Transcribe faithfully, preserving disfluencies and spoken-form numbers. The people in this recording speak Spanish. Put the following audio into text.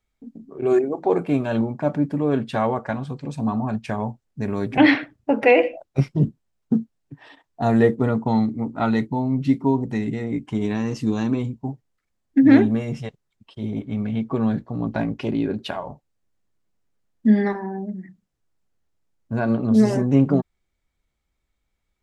Lo digo porque en algún capítulo del Chavo, acá nosotros amamos al Chavo del Ocho, Ok. hablé, bueno, con, hablé con un chico que, te dije que era de Ciudad de México y él Ujú. me decía que en México no es como tan querido el Chavo. No, O sea, no, no se no. sienten como